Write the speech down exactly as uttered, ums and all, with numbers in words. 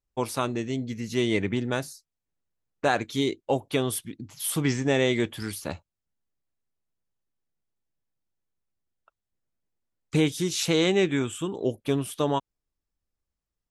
Korsan dediğin gideceği yeri bilmez. Der ki okyanus su bizi nereye götürürse. Peki şeye ne diyorsun? Okyanusta